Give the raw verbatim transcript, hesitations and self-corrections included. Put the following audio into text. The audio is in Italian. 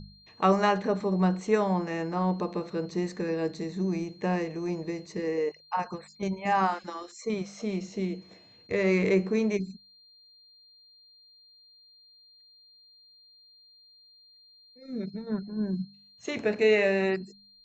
Ha un'altra formazione, no? Papa Francesco era gesuita e lui invece agostiniano, sì, sì, sì. E, e quindi mm, mm, mm. Sì, perché